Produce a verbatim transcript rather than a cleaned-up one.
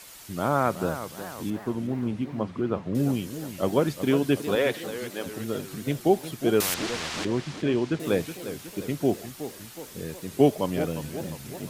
nada, e todo mundo me indica umas coisas ruins. Agora estreou The Flash, né? Tem pouco super-herói. Hoje estreou The Flash, porque tem pouco. É, tem pouco Homem-Aranha. Né? Tem